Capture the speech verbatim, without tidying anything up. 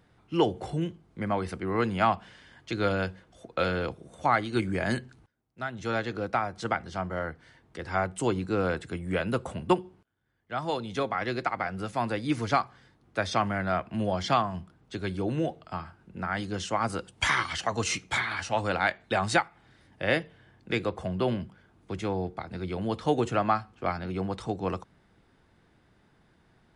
镂空，明白我意思？比如说你要这个呃画一个圆，那你就在这个大纸板子上边给它做一个这个圆的孔洞，然后你就把这个大板子放在衣服上，在上面呢抹上这个油墨啊，拿一个刷子啪刷过去，啪刷回来两下，哎，那个孔洞不就把那个油墨透过去了吗？是吧？那个油墨透过了。